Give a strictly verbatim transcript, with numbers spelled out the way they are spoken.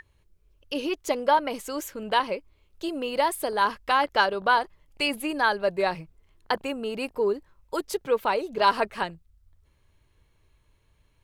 ਇਹ ਚੰਗਾ ਮਹਿਸੂਸ ਹੁੰਦਾ ਹੈ ਕੀ ਮੇਰਾ ਸਲਾਹਕਾਰ ਕਾਰੋਬਾਰ ਤੇਜ਼ੀ ਨਾਲ ਵਧਿਆ ਹੈ, ਅਤੇ ਮੇਰੇ ਕੋਲ ਉੱਚ ਪ੍ਰੋਫਾਈਲ ਗ੍ਰਾਹਕ ਹਨ।